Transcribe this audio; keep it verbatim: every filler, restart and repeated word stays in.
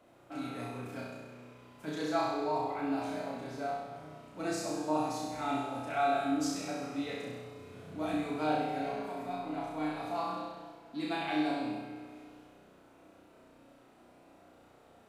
العقيدة والفقه، فجزاه الله عنا خير الجزاء، ونسأل الله سبحانه وتعالى أن يصلح ذريته وأن يبارك له. وفاقنا أخوان الأفاضل لمن علمونا.